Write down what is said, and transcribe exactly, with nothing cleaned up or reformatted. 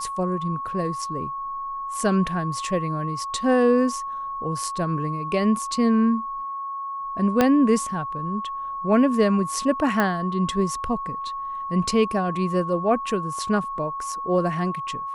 fox followed him closely, sometimes treading on his toes or stumbling against him. And when this happened, one of them would slip a hand into his pocket and take out either the watch or the snuff box or the handkerchief.